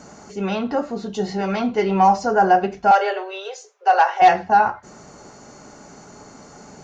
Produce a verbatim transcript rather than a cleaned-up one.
Il rivestimento fu successivamente rimosso dalla Victoria Louise dalla Hertha.